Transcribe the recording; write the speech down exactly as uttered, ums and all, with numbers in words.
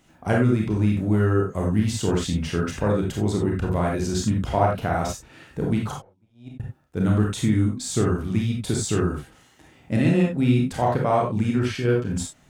I really believe we're a resourcing church. Part of the tools that we provide is this new podcast that we call Lead, the number two, Serve, Lead to Serve. And in it, we talk about leadership and